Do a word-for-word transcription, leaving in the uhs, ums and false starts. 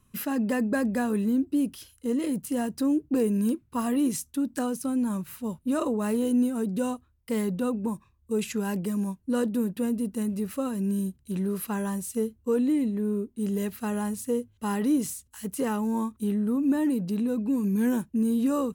Ìfigagbága Olympic, eléyìí tí a tún ń pè ní Paris two thousand four, yóò wáyé ní ọjọ́ kẹẹ̀ẹ́dọ́gbọ̀n oṣù Agẹmọ lọ́dún twenty twenty-four ní ìlú Faransé, olú-ìlú ilẹ̀ Faransé. Paris àti àwọn ìlú mẹ́rìndínlógún mìíràn ni yóò